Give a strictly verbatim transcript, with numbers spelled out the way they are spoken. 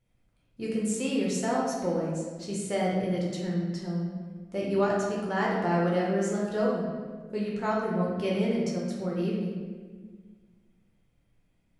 You can see yourselves, boys, she said in a determined tone, that you ought to be glad to buy whatever is left over, but you probably won't get in until toward evening.